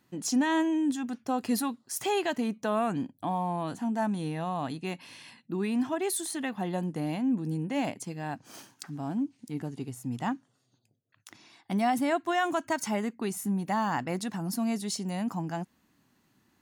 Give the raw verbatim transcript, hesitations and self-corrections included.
지난주부터 계속 스테이가 돼 있던 어, 상담이에요. 이게 노인 허리 수술에 관련된 문인데 제가 한번 읽어드리겠습니다. 안녕하세요. 뽀얀거탑 잘 듣고 있습니다. 매주 방송해 주시는 건강